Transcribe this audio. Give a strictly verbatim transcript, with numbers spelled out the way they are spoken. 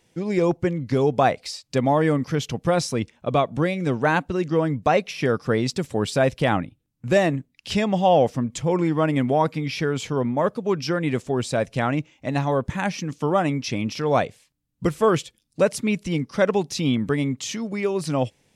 Newly opened Go Bikes, Demario and Crystal Presley, about bringing the rapidly growing bike share craze to Forsyth County. Then, Kim Hall from Totally Running and Walking shares her remarkable journey to Forsyth County and how her passion for running changed her life. But first, let's meet the incredible team bringing two wheels and a